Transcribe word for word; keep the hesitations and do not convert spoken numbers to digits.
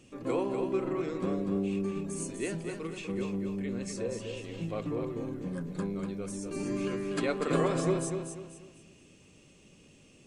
Добрую ночь светлым ручьем приносящим покой, но не дослушав, я бросился